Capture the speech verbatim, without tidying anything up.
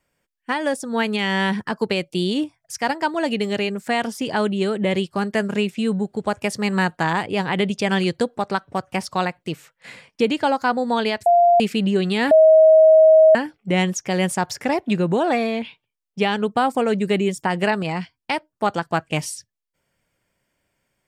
Halo semuanya, aku Peti. Sekarang kamu lagi dengerin versi audio dari konten review buku podcast Main Mata yang ada di channel YouTube Potluck Podcast Kolektif. Jadi kalau kamu mau lihat videonya dan sekalian subscribe juga boleh. Jangan lupa follow juga di Instagram ya, et potluck podcast.